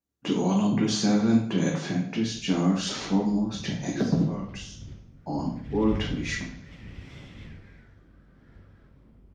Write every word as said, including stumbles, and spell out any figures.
To one of the Seventh-day Adventist Church's foremost experts on world mission.